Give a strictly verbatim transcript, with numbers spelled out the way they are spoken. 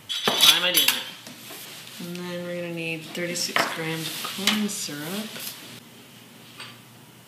Why am I doing that? And then we're going to need thirty-six grams of corn syrup.